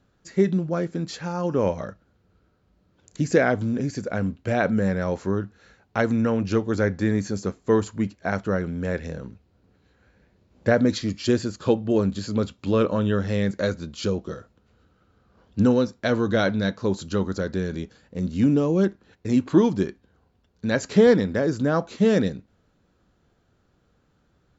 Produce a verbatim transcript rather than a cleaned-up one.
hidden wife and child are. He said, I've, he says, I'm Batman, Alfred. I've known Joker's identity since the first week after I met him. That makes you just as culpable and just as much blood on your hands as the Joker. No one's ever gotten that close to Joker's identity, and you know it, and he proved it. And that's canon. That is now canon.